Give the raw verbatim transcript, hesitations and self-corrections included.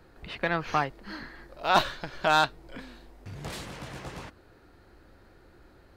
Ich gonna fight.